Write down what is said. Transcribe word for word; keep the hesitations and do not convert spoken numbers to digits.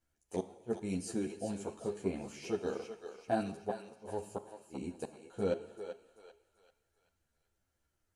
The latter being sued only for cocaine with sugar, and one for frothy that could.